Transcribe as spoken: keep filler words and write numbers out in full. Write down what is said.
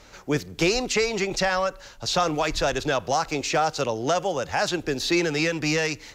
With game-changing talent, Hassan Whiteside is now blocking shots at a level that hasn't been seen in the N B A